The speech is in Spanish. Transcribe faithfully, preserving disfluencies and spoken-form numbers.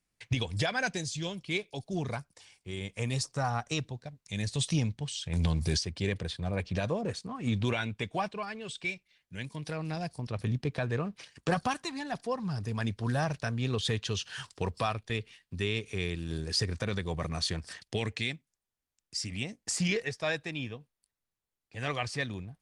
Digo, llama la atención que ocurra eh, en esta época, en estos tiempos, en donde se quiere presionar a alquiladores, ¿no? Y durante cuatro años que no encontraron nada contra Felipe Calderón. Pero aparte, vean la forma de manipular también los hechos por parte del secretario de Gobernación. Porque, si bien sí está detenido Genaro García Luna,